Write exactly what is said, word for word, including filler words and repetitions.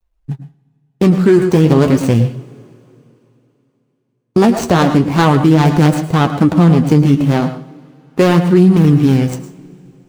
Improve data literacy. Let's dive into Power B I desktop components in detail. There are three main views.